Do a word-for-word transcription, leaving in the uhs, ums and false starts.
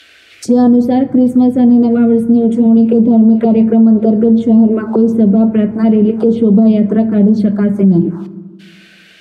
જે અનુસાર ક્રિસમસ અને નવા વર્ષની ઉજવણી કે ધાર્મિક કાર્યક્રમ અંતર્ગત શહેરમાં કોઈ સભા, પ્રાર્થના, રેલી કે શોભાયાત્રા કાઢી શકાશે નહીં.